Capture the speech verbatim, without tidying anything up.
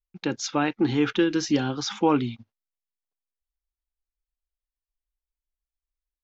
der zweiten Hälfte des Jahres vorliegen.